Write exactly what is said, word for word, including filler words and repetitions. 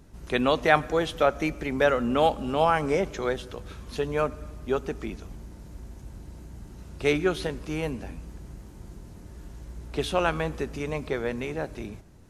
que no te han puesto a ti primero, no, no han hecho esto. Señor, yo te pido que ellos entiendan que solamente tienen que venir a ti